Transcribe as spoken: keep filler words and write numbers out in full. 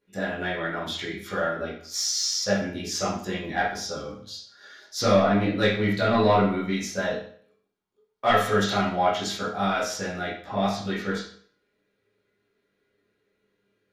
than Nightmare on Elm Street for our like seventy something episodes. So I mean, like we've done a lot of movies that are first time watches for us, and like possibly first